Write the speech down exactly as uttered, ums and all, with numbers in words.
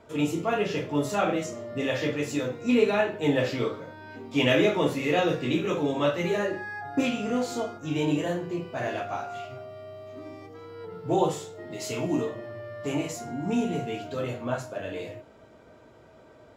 principales responsables de la represión ilegal en La Rioja, quien había considerado este libro como material peligroso y denigrante para la patria. Vos, de seguro, tenés miles de historias más para leer.